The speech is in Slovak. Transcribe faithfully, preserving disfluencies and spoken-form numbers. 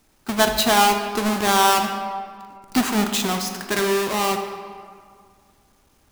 Kverčák tomu dá tu funkčnost, kterou